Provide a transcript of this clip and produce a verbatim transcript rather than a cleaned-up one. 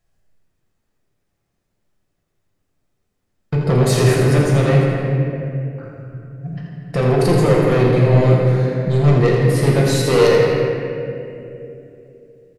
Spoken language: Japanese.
ちょっともし複雑だね。でも僕たちはこれ日本、日本で生活して、